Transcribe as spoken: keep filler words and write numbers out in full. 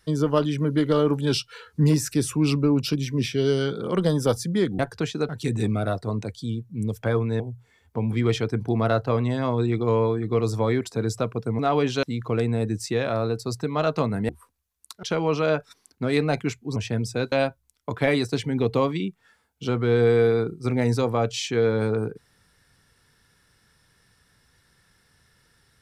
Organizowaliśmy bieg, ale również miejskie służby, uczyliśmy się organizacji biegu. Jak to się da, kiedy maraton taki no, w pełny, bo mówiłeś o tym półmaratonie, o jego, jego rozwoju, czterysta, potem uznałeś, że i kolejne edycje, ale co z tym maratonem? Zaczęło, że no jednak już osiemset, okej, okay, jesteśmy gotowi, żeby zorganizować